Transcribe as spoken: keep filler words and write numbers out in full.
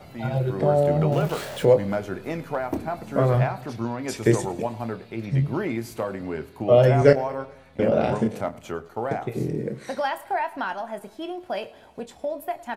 These brewers do deliver. We measured in-craft temperatures after brewing at just over one hundred eighty degrees, starting with cool tap water and room temperature carafes. The glass carafe model has a heating plate which holds that temperature